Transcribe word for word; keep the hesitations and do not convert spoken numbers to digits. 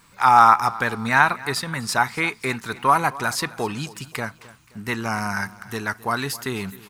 a, a permear ese mensaje entre toda la clase política de la, de la cual este,